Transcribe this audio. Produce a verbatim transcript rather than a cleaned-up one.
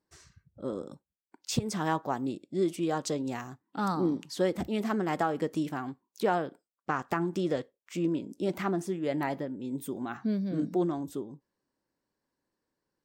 呃清朝要管理，日据要镇压，嗯, 嗯所以他因为他们来到一个地方就要把当地的居民，因为他们是原来的民族嘛，嗯嗯，布农族，